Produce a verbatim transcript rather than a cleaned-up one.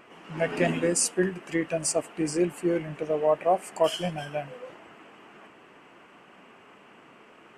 McKinley spilled three tons of diesel fuel into the water off Kotlin Island.